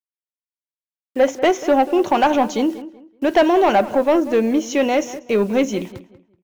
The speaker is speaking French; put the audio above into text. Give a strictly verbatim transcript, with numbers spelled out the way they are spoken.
L'espèce se rencontre en Argentine, notamment dans la province de Misiones et au Brésil.